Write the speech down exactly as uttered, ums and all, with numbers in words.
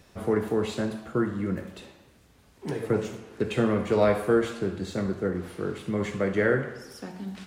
forty-four cents per unit for the term of July first to December thirty-first. Motion by Jared. Second.